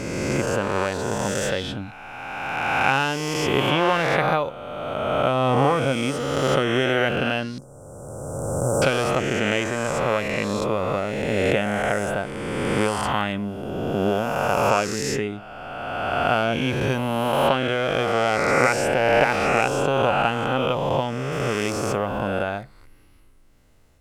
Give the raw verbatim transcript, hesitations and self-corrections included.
It's a nice conversation. And if you want to check out uh, more of her music, I really recommend. Solo stuff is amazing. That's how I came into her work. Again, carries that real-time warmth, vibrancy. Uh, you can find her over at rasta dash rasta dot bandcamp dot com. Her releases are up on there.